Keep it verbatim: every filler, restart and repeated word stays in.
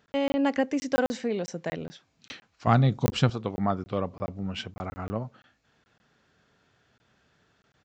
ε, να κρατήσει το ροζ φύλλο στο τέλος. Φάνη, κόψε αυτό το κομμάτι τώρα που θα πούμε, σε παρακαλώ.